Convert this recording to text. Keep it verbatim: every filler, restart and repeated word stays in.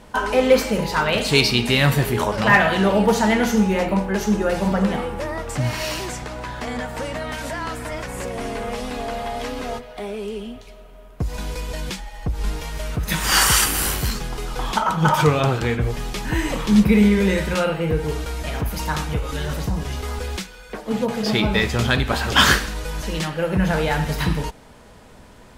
El este, ¿sabes? Sí, sí, tiene once fijos, ¿no? Claro, y luego pues sale lo suyo, lo suyo y compañía. Otro larguero. Increíble, otro larguero, tú. El once está, yo creo que el once está muy bien. Uy, ¿qué sí, de hecho no sabe ni pasarla. Sí, no, creo que no sabía antes tampoco.